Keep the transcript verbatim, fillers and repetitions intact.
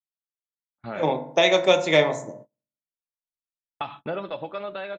はい。でも、大学は違いますね。あ、なるほど、他の大学